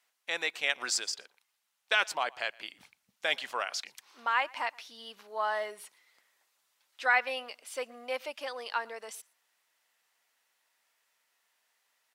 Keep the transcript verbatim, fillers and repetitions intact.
and they can't resist it. That's my pet peeve. Thank you for asking. My pet peeve was driving significantly under the